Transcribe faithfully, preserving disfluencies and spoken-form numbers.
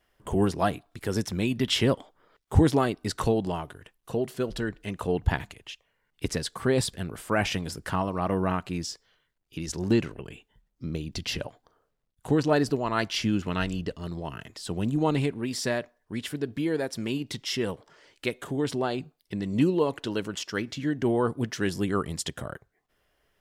Coors Light, because it's made to chill. Coors Light is cold lagered, cold filtered, and cold packaged. It's as crisp and refreshing as the Colorado Rockies. It is literally made to chill. Coors Light is the one I choose when I need to unwind. So when you want to hit reset, reach for the beer that's made to chill. Get Coors Light in the new look delivered straight to your door with Drizzly or Instacart.